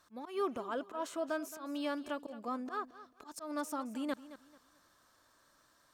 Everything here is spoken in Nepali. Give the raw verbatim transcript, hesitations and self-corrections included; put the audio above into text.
म यो ढल प्रशोधन संयन्त्रको गन्ध पचाउन सक्दिनँ।